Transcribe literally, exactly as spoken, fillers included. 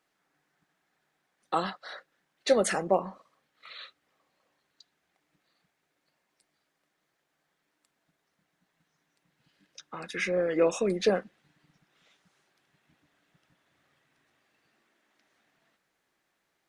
啊，这么残暴。啊，就是有后遗症。